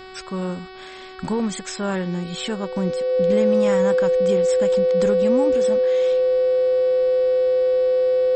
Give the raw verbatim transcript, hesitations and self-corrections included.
гомосексуальную, еще какую-нибудь. Для меня она как-то делится каким-то другим образом.